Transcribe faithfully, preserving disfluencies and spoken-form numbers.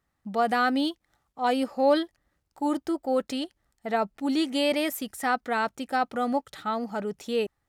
बदामी, ऐहोल, कुर्तुकोटी र पुलिगेरे शिक्षा प्राप्तिका प्रमुख ठाउँहरू थिए।